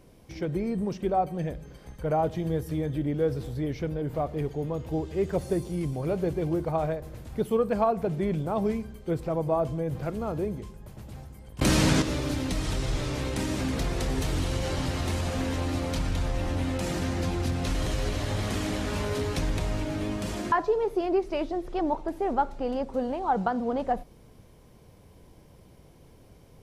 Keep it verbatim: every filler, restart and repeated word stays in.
शदीद मुश्किलात में है। कराची में सीएनजी डीलर्स एसोसिएशन ने वफाकी हुकूमत को एक हफ्ते की मोहलत देते हुए कहा है कि सूरत हाल तब्दील ना हुई तो इस्लामाबाद में धरना देंगे। कराची में सीएनजी स्टेशंस के मुख्तसर वक्त के लिए खुलने और बंद होने का